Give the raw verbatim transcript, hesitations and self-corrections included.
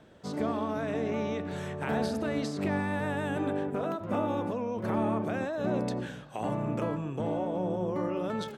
Sky as they scan the purple carpet on the moorlands.